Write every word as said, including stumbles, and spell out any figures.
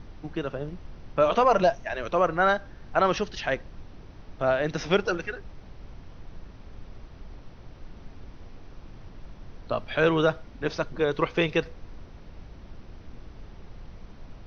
وكده فاهمني. فيعتبر لا يعني يعتبر ان انا انا ما شفتش حاجه. فانت سافرت قبل كده؟ طب حلو ده، نفسك تروح فين كده؟